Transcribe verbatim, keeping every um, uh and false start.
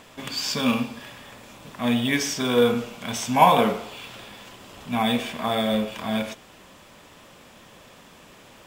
Soon, I use uh, a smaller knife. Uh, I've